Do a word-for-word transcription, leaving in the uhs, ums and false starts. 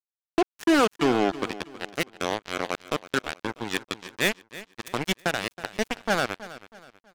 소프트웨어도 여러 가지 것들을 만들고 있는 건데 전기차나 회색차라는